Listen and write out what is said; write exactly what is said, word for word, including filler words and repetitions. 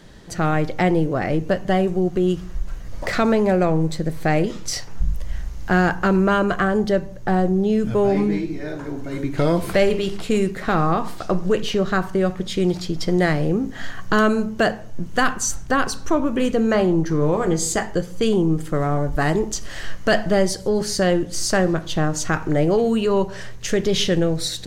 tide anyway, but they will be coming along to the fete. Uh, a mum and a, a newborn a baby, yeah, little baby calf, baby Q calf, of which you'll have the opportunity to name. Um, but that's that's probably the main draw and has set the theme for our event. But there's also so much else happening. All your traditional st-